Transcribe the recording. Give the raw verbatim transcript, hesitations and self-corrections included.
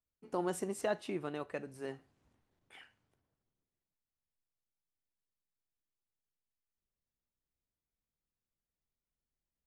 toma essa iniciativa, né? Eu quero dizer.